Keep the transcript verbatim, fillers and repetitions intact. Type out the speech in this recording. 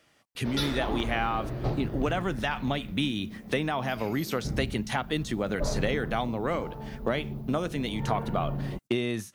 community that we have, you know, whatever that might be, they now have a resource that they can tap into, whether it's today or down the road, right? Another thing that you talked about is